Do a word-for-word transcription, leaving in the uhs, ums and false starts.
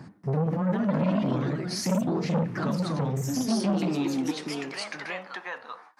The modern Greek word "symposium" comes from the same name, which means to drink together.